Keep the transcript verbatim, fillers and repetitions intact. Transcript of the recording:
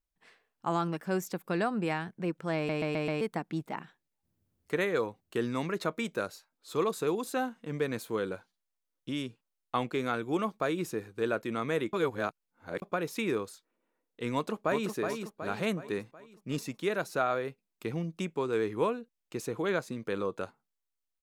Along the coast of Colombia, they play tapita. Creo que el nombre chapitas solo se usa en Venezuela. Y, aunque en algunos países de Latinoamérica hay parecidos, en otros países país, la país, gente país, país, ni siquiera sabe que es un tipo de béisbol que se juega sin pelota.